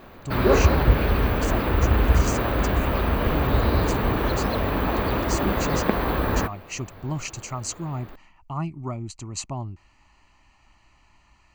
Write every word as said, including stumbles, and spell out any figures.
Dorian Sharp, Secretary of the Society for Improving Language, speeches, which I should blush to transcribe, I rose to respond.